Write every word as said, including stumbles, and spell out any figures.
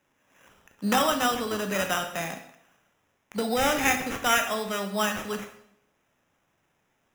Noah knows a little bit about that. The world has to start over once with